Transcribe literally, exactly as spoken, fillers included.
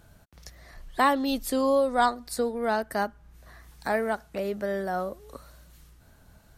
Laimi cu rangcung ralkap an rak ngei bal lo.